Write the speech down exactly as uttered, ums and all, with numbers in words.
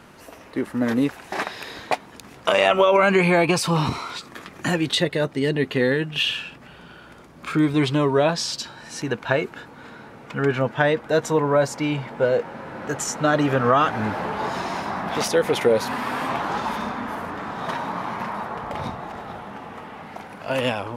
Do it from underneath. Oh yeah, and while we're under here, I guess we'll have you check out the undercarriage. Prove there's no rust. See the pipe? The original pipe. That's a little rusty, but it's not even rotten. Just surface rust. Oh yeah.